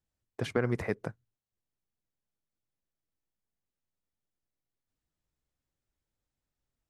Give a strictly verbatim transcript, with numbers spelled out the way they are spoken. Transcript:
تشميله مية حته.